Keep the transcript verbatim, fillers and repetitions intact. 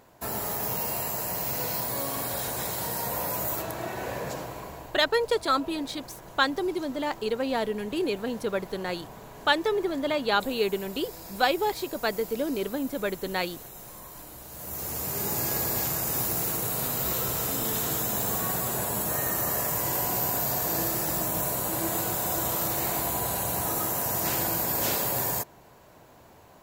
ప్రపంచ ఛాంపియన్షిప్స్ పంతొమ్మిది వందల ఇరవై ఆరు నుండి నిర్వహించబడుతున్నాయి, పంతొమ్మిది వందల యాభై ఏడు నుండి ద్వైవార్షిక పద్ధతిలో నిర్వహించబడుతున్నాయి.